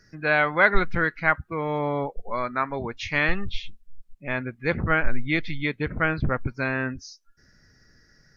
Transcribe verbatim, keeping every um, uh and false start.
the regulatory capital uh, number will change, and the different year-to-year difference represents